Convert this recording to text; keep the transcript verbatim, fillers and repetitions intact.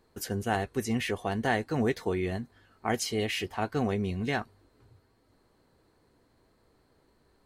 存在不仅使环带更为椭圆，而且使它更为明亮。